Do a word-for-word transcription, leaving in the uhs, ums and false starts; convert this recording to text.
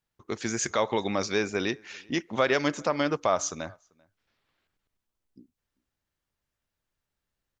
Eu fiz esse cálculo algumas vezes ali, e varia muito o tamanho do passo, né?